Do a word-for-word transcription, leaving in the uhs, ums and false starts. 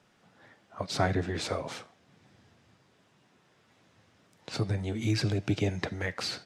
outside of yourself. So then you easily begin to mix